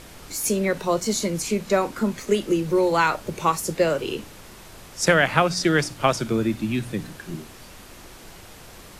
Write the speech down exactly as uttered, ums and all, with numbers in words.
senior politicians who don't completely rule out the possibility. Sarah, how serious a possibility do you think a coup is?